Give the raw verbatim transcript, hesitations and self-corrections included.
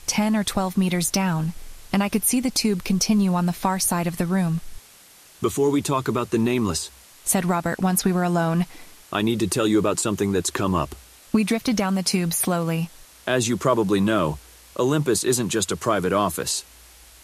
ten or twelve meters down, and I could see the tube continue on the far side of the room. Before we talk about the Nameless, said Robert once we were alone, I need to tell you about something that's come up. We drifted down the tube slowly. As you probably know, Olympus isn't just a private office.